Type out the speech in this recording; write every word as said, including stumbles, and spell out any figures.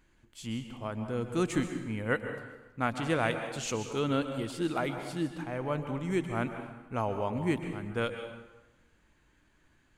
集团的歌曲《女儿》。那接下来这首歌呢，也是来自台湾独立乐团老王乐团的